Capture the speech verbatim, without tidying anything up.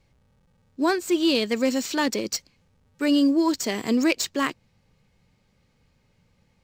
Once a year the river flooded, bringing water and rich black